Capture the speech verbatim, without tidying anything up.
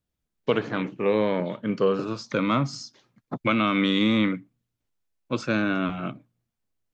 Por ejemplo, en todos esos temas, bueno, a mí, o sea,